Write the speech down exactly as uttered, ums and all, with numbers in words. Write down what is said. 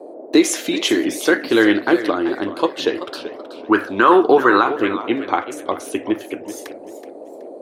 This feature is circular in outline and cup-shaped, with no overlapping impacts of significance.